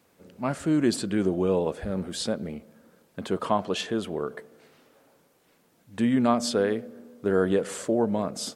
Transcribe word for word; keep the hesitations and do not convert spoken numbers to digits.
My food is to do the will of him who sent me and to accomplish his work. Do you not say, there are yet four months,